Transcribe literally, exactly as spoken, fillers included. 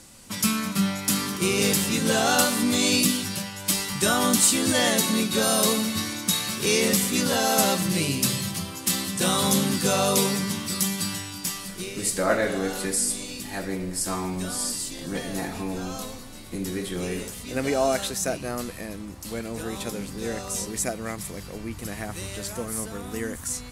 If you love me, don't you let me go. If you love me, don't go. We started with just having songs written at home individually. And then we all actually sat down and went over each other's lyrics. We sat around for like a week and a half of just going over lyrics.